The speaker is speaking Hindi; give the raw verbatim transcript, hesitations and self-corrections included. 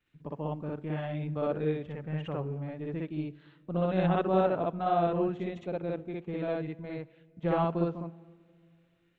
परफॉर्म करके आए हैं इस बार चैंपियंस ट्रॉफी में। जैसे कि उन्होंने हर बार अपना रोल चेंज कर करके खेला, जिसमें जहाँ पर